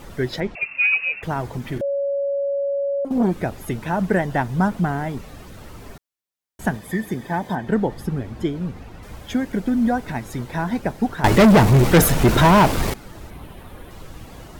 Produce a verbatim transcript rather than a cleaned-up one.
โดยใช้ Cloud Computing ร่วมมือกับสินค้าแบรนด์ดังมากมายสั่งซื้อสินค้าผ่านระบบเสมือนจริงช่วยกระตุ้นยอดขายสินค้าให้กับผู้ขายได้อย่างมีประสิทธิภาพ